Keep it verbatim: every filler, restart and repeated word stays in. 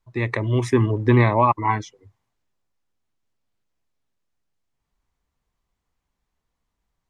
هي كان موسم والدنيا واقعة معاه شوية.